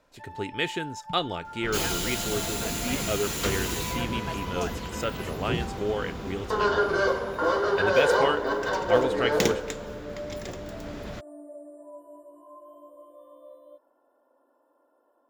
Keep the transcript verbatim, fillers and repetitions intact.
To complete missions, unlock gear and resources, and beat other players in PvP modes such as Alliance War and Real Time. And the best part, Marvel Strike Force.